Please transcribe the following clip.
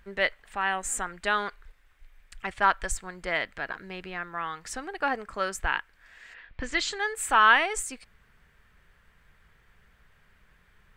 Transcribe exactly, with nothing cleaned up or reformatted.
bit files, some don't. I thought this one did, but maybe I'm wrong. So I'm going to go ahead and close that. Position and size, you can